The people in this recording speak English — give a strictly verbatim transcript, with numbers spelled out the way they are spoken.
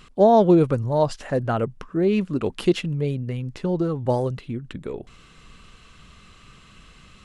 All would have been lost had not a brave little kitchen maid named Tilda volunteered to go.